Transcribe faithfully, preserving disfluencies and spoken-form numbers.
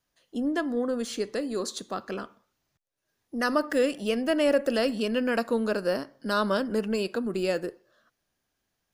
இந்த மூணு விஷயத்தை யோசிச்சு பார்க்கலாம். நமக்கு எந்த நேரத்தில் என்ன நடக்குங்கிறத நாம் நிர்ணயிக்க முடியாது.